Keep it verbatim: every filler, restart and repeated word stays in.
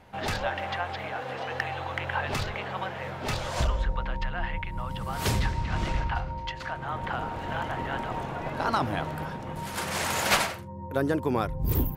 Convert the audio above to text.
लाठीचार्ज किया, जिसमें कई लोगों के घायल होने की खबर है। सूत्रों से पता चला है कि नौजवान पिछड़ी जाति का था, जिसका नाम था लाला यादव। क्या नाम है आपका? रंजन कुमार।